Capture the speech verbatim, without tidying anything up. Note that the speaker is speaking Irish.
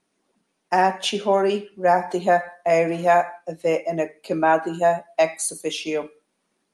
Áitritheoirí rátaithe éirithe a bheith ina coimeádaithe ex officio.